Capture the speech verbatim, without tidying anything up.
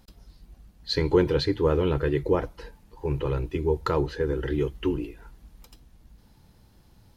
Se encuentra situado en la calle Quart, junto al antiguo cauce del río Turia.